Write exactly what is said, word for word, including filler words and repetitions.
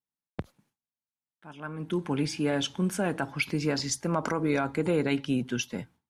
Parlamentu, polizia, hezkuntza eta justizia sistema propioak ere eraiki dituzte.